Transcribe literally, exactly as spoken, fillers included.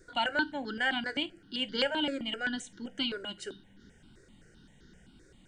పరమాత్మ ఉన్నారన్నది ఈ దేవాలయ నిర్మాణ స్ఫూర్తి ఉండొచ్చు.